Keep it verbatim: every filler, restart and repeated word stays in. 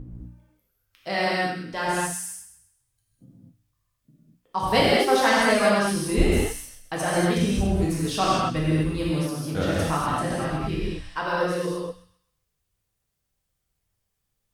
ähm, dass, auch wenn du es wahrscheinlich selber nicht so willst, also an den richtigen Punkt willst du es schon, wenn du imponieren musst und die Geschäftspartner et cetera pp. Aber so